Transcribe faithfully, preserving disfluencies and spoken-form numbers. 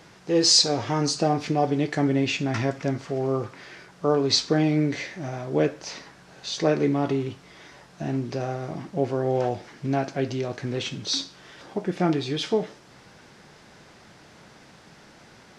This uh, hands down Fnabi Nick combination, I have them for early spring, uh, wet, slightly muddy, and uh, overall not ideal conditions. Hope you found this useful.